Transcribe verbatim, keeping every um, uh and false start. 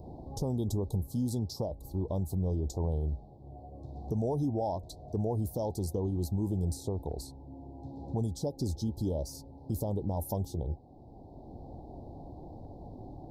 turned into a confusing trek through unfamiliar terrain. The more he walked, the more he felt as though he was moving in circles. When he checked his G P S, he found it malfunctioning.